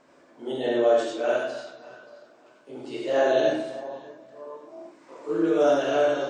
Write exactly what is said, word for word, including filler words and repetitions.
من الواجبات امتثالا، وكل ما نهانا